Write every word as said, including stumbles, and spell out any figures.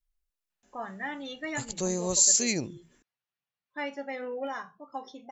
ก่อนหน้านี้ก็ยังเห็น А кто ทำตัว его ปกติ сын? ดีใครจะไปรู้ล่ะว่าเขาคิด